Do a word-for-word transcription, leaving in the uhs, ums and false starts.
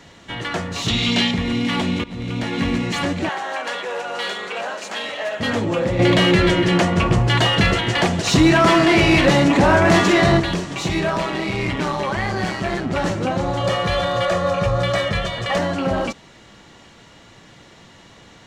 She's the kind of girl who loves me every way. She don't need encouraging, she don't need no anything but love.